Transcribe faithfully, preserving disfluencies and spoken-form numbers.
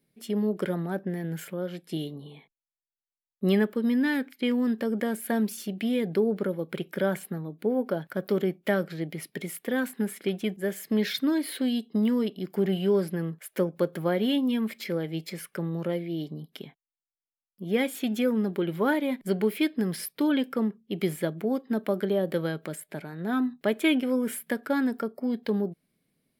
ему громадное наслаждение. Не напоминает ли он тогда сам себе доброго, прекрасного Бога, который также беспристрастно следит за смешной суетней и курьезным столпотворением в человеческом муравейнике? Я сидел на бульваре за буфетным столиком и, беззаботно поглядывая по сторонам, потягивал из стакана какую-то мудрую